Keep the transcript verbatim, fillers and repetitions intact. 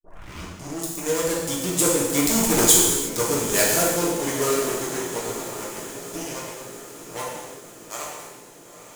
পুরো সিনেমাটা টিকিট যখন কেটেই ফেলেছ তখন দেখার পর পরিবারের